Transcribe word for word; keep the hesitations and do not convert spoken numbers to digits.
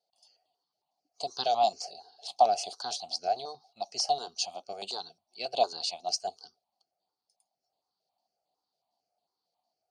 Temperamenty spala się w każdym zdaniu, napisanym czy wypowiedzianym, i odradza się w następnym.